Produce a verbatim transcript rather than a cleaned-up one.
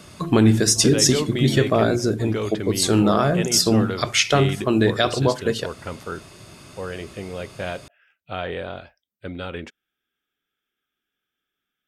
manifestiert sich üblicherweise in proportional zum Abstand von der Erdoberfläche.